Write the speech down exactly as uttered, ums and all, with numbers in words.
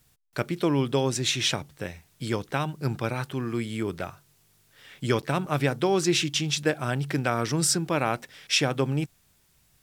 Capitolul douăzeci și șapte. Iotam, împăratul lui Iuda. Iotam avea douăzeci și cinci de ani când a ajuns împărat și a domnit